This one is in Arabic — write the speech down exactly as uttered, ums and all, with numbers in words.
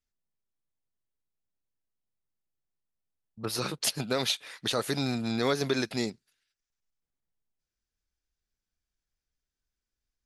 بالظبط. ده مش مش عارفين نوازن بين الاتنين.